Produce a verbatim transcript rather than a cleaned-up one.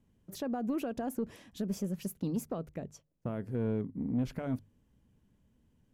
Trzeba dużo czasu, żeby się ze wszystkimi spotkać. Tak, y, mieszkałem w